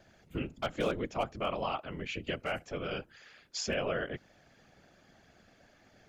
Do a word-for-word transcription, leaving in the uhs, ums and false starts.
I feel like we talked about a lot, and we should get back to the Sailor